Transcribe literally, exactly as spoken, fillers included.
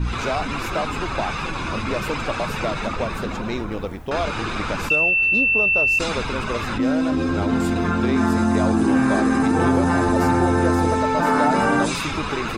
Já em estados do pátio, ampliação de capacidade da quatrocentos e setenta e seis União da Vitória, com duplicação, implantação da Transbrasiliana na cento e cinquenta e três entre Alto e Amparo e Bituva, assim como ampliação da capacidade da cento e cinquenta e três